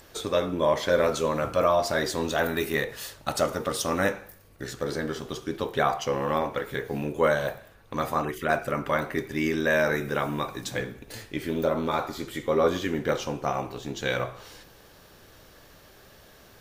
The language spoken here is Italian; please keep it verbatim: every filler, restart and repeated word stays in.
Da Gungoscia hai ragione, però sai, sono generi che a certe persone, per esempio sottoscritto, piacciono, no? Perché comunque a me fanno riflettere un po' anche i thriller, i, dramma- cioè, i film drammatici, psicologici mi piacciono tanto, sincero.